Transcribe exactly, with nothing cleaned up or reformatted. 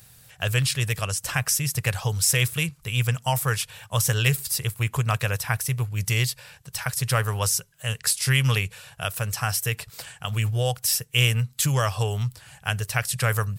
Eventually, they got us taxis to get home safely. They even offered us a lift if we could not get a taxi, but we did. The taxi driver was extremely uh, fantastic. And we walked in to our home, and the taxi driver